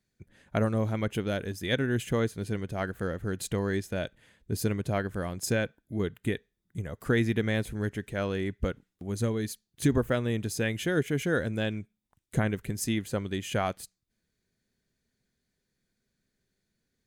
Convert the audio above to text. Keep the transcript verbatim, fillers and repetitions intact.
I don't know how much of that is the editor's choice and the cinematographer. I've heard stories that the cinematographer on set would get, you know, crazy demands from Richard Kelly, but was always super friendly and just saying, sure, sure, sure. And then kind of conceived some of these shots